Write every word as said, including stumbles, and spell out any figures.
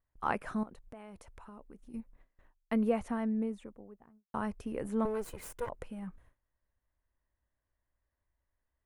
I can't bear to part with you, and yet I am miserable with anxiety as long as you stop here.